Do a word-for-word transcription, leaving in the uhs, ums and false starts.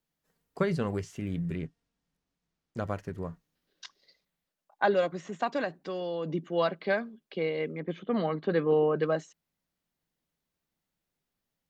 Quali sono questi libri da parte tua? Allora, quest'estate ho letto Deep Work, che mi è piaciuto molto, devo devo ess